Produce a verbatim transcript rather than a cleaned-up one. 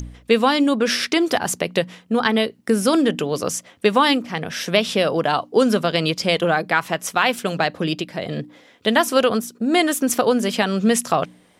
Wir wollen nur bestimmte Aspekte, nur eine gesunde Dosis. Wir wollen keine Schwäche oder Unsouveränität oder gar Verzweiflung bei PolitikerInnen. Denn das würde uns mindestens verunsichern und misstrauen.